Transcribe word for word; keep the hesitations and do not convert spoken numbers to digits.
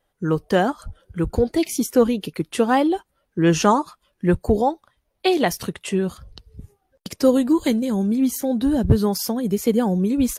l'auteur, le contexte historique et culturel, le genre, le courant et la structure. Victor Hugo est né en mille huit cent deux à Besançon et décédé en mille huit